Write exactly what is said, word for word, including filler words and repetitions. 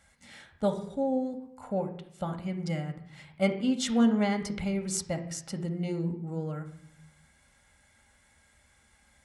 The whole court thought him dead, and each one ran to pay respects to the new ruler.